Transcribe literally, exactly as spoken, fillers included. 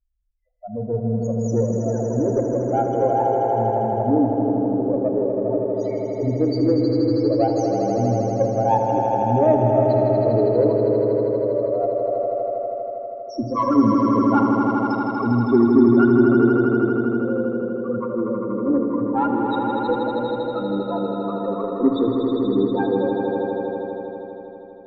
La modernizzazione ha comunque portato a un cambiamento del lavoro e di conseguenza si trovati preparati a nuovi progetti di lavoro, si trova in difficoltà, comunque di utilità di lavoro, non è contabile, soprattutto quando si fanno le ricerche di